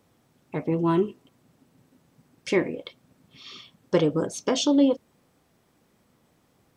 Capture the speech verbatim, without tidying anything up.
everyone, period. But it will especially